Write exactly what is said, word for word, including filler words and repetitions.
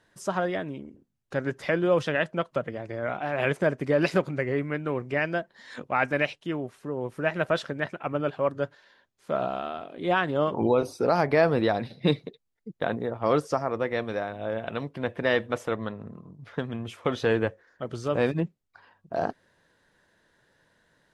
الصحراء دي يعني كانت حلوة وشجعتنا أكتر، يعني عرفنا الاتجاه اللي احنا كنا جايين منه ورجعنا وقعدنا نحكي وف- وفرحنا فشخ إن احنا عملنا الحوار ده. ف يعني اه هو الصراحة جامد يعني. يعني حوار الصحراء ده جامد يعني، انا ممكن اترعب مثلا من من مشوار زي ده. بالظبط. فاهمني؟